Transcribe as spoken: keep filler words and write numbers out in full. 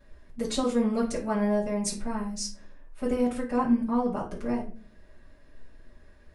The children looked at one another in surprise, for they had forgotten all about the bread.